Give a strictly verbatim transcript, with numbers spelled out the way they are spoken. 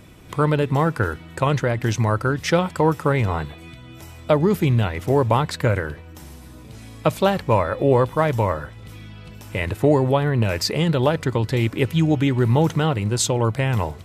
permanent marker, contractor's marker, chalk or crayon, a roofing knife or box cutter, a flat bar or pry bar, and four wire nuts and electrical tape if you will be remote mounting the solar panel.